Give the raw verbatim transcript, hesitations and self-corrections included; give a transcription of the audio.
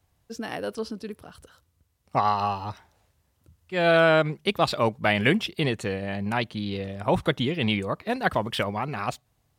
Dus nou ja, dat was natuurlijk prachtig. Ah. Ik, uh, ik was ook bij een lunch in het uh, Nike uh, hoofdkwartier in New York. En daar kwam ik zomaar naast